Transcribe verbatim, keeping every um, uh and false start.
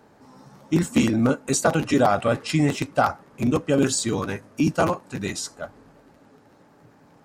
Il film è stato girato a Cinecittà in doppia versione italo-tedesca.